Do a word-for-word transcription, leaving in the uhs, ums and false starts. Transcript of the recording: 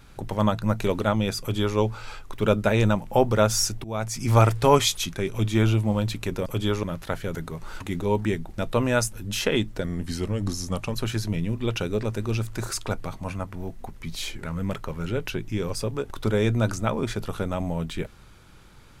kupowana na kilogramy jest odzieżą, która daje nam obraz sytuacji i wartości tej odzieży w momencie, kiedy odzieżona trafia do tego drugiego obiegu. Natomiast dzisiaj ten wizerunek znacząco się zmienił. Dlaczego? Dlatego, że w tych sklepach można było kupić ramy markowe rzeczy i osoby, które jednak znały się trochę na modzie,